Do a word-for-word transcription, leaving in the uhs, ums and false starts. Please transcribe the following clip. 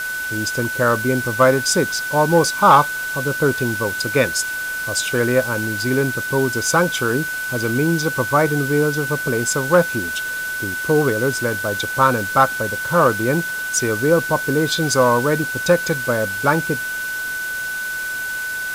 The Eastern Caribbean provided six, almost half of the thirteen votes against. Australia and New Zealand proposed a sanctuary as a means of providing whales with a place of refuge. The pro-whalers, led by Japan and backed by the Caribbean, say whale populations are already protected by a blanket